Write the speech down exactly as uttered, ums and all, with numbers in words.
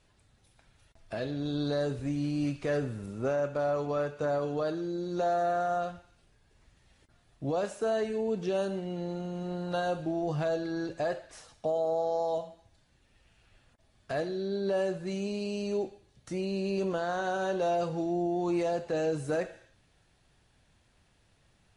الذي كذب وتولى وسيجنبها الأتقى الذي يؤتي ماله يتزكى